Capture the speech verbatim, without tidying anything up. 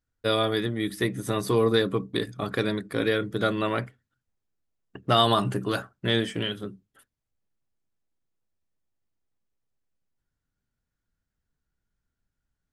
Devam edip yüksek lisansı orada yapıp bir akademik kariyer planlamak daha mantıklı. Ne düşünüyorsun?